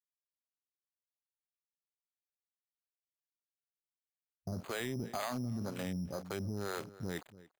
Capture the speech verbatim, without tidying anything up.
I played, I don't remember the name, I played the, like,